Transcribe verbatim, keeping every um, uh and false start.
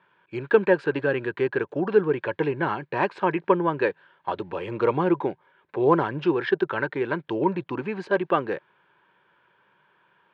Income tax அதிகாரிங்க கேட்குற கூடுதல் வரி கட்டலைன்னா டேக்ஸ் ஆடிட் பண்ணுவாங்க. அது பயங்கரமா இருக்கும். போன அஞ்சு வருஷத்து கணக்கையெல்லாம் தோண்டி துருவி விசாரிப்பாங்க.